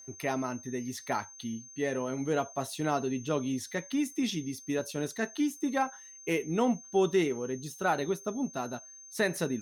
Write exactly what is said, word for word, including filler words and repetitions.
anche amante degli scacchi. Piero è un vero appassionato di giochi scacchistici, di ispirazione scacchistica, e non potevo registrare questa puntata senza di lui.